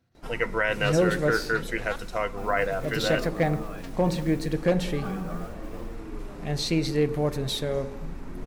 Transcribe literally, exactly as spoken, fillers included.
Like a Brad Nessler or Kirk Herbstreit have to talk right after that. The sector can contribute to the country and sees the importance. So